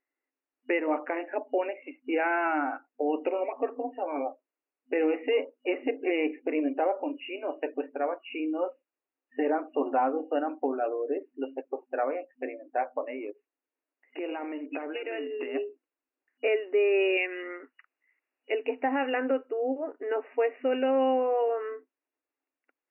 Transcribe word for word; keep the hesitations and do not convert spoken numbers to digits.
pero acá en Japón existía otro, no me acuerdo cómo se llamaba, pero ese ese eh, experimentaba con chinos, secuestraba chinos, eran soldados o eran pobladores, los secuestraba y experimentaba con ellos. Que lamentablemente... El, el de... El que estás hablando tú no fue solo...